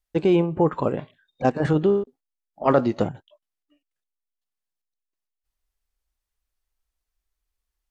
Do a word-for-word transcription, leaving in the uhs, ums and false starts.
থেকে ইম্পোর্ট করে তাকে শুধু অর্ডার দিতে হয়।